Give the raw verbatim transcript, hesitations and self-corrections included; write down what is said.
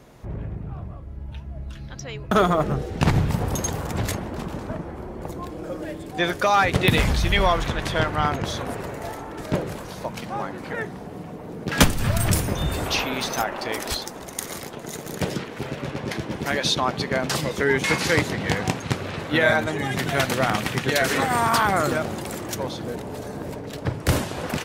I'll tell you what. The guy did it because he knew I was going to turn around or something. Fucking wanker. Cheese tactics. I get sniped again. Oh, so he was just chasing you? Yeah, and then, and then as soon as you turned around, he just yeah, yeah. Yep, of course he did.